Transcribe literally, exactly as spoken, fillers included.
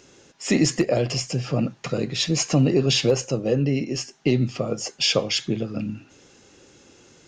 Sie ist die älteste von drei Geschwistern, ihre Schwester Wendy ist ebenfalls Schauspielerin.